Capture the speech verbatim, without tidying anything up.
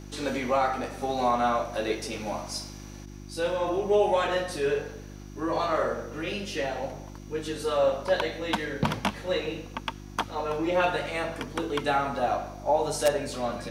It's going to be rocking it full on out at eighteen watts. So uh, we'll roll right into it. We're on our green channel, which is uh, technically your clean. Um, and we have the amp completely downed out. All the settings are on